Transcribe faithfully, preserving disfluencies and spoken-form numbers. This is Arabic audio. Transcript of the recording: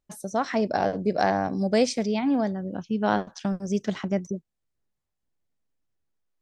بس صح، هيبقى بيبقى مباشر يعني، ولا بيبقى فيه بقى ترانزيت والحاجات دي؟